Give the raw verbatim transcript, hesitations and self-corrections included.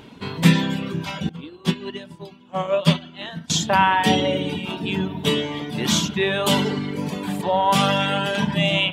Beautiful pearl inside you is still forming.